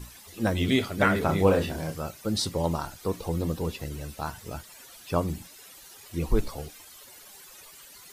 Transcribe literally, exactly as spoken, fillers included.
那你那反过来想想吧，奔驰、宝马都投那么多钱研发，对吧？小米也会投，